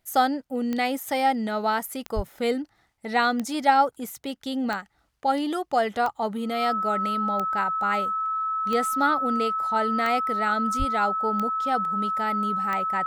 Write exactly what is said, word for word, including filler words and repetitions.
सन् उन्नाइस सय नवासीको फिल्म रामजी राव स्पिकिङमा पहिलोपल्ट अभिनय गर्ने मौका पाए, यसमा उनले खलनायक रामजी रावको मुख्य भूमिका निभाएका